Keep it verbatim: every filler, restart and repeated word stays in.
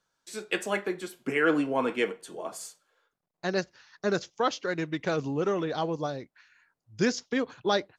It's just, it's like they just barely want to give it to us. And it's and it's frustrating because literally I was like, this feel like